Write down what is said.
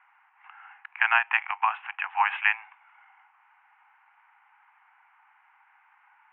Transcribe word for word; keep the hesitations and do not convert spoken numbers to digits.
Can I take a bus to Jervois Lane?